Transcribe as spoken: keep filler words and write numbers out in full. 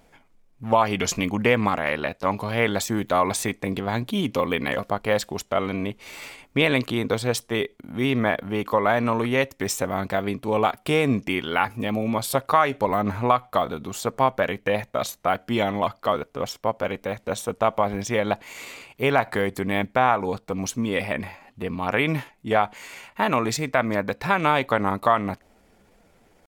vaihdos niin kuin demareille, että onko heillä syytä olla sittenkin vähän kiitollinen jopa keskustalle, niin mielenkiintoisesti viime viikolla en ollut Jetpissä, vaan kävin tuolla kentillä ja muun muassa Kaipolan lakkautetussa paperitehtaassa tai pian lakkautettavassa paperitehtaassa tapasin siellä eläköityneen pääluottamusmiehen demarin ja hän oli sitä mieltä, että hän aikanaan kannatti